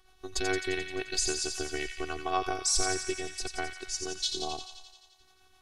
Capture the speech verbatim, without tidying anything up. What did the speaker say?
Interrogating witnesses of the rape when a mob outside began to practice lynch law.